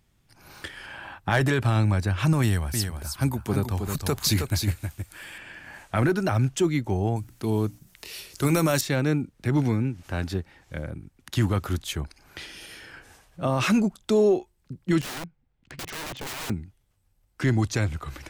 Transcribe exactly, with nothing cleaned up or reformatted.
아이들 방학 맞아 하노이에 왔습니다. 왔습니다. 한국보다, 한국보다 더 후텁지근하네요. 아무래도 남쪽이고 또 동남아시아는 대부분 다 이제 기후가 그렇죠. 어, 한국도 요즘 그에 못지 않을 겁니다.